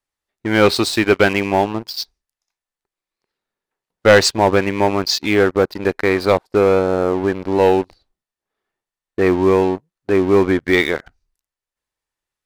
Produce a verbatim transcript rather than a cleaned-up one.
You may also see the bending moments. Very small bending moments here, but in the case of the wind load, they will they will be bigger.